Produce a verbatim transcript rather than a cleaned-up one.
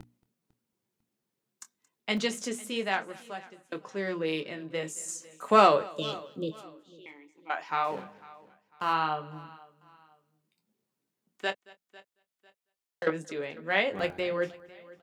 And just to see that reflected so clearly in this quote, it makes me curious about how um, that that that that I was doing, right? Like they were